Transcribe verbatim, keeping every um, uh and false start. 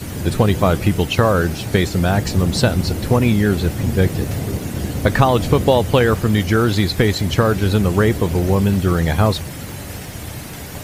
The twenty-five people charged face a maximum sentence of twenty years if convicted. A college football player from New Jersey is facing charges in the rape of a woman during a house